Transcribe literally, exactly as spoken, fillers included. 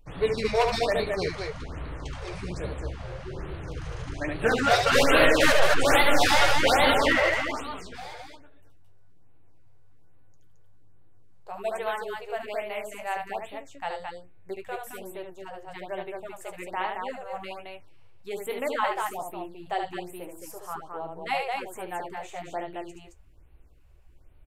will be more than adequate in future. Combat Independence अध्यक्ष कल Vikram Singh general Vikram Singh retire हुए, उन्होंने ये जिम्मेदारी सौंपी दलबीर सिंह सुहाग को नए सेना अध्यक्ष बनकर।